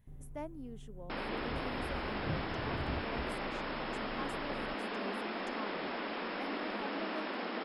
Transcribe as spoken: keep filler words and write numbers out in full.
It's then usual for the kings of England after their accession to pass their first days in the Tower, and Northumberland